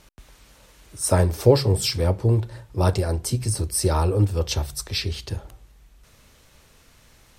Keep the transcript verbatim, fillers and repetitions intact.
Sein Forschungsschwerpunkt war die antike Sozial- und Wirtschaftsgeschichte.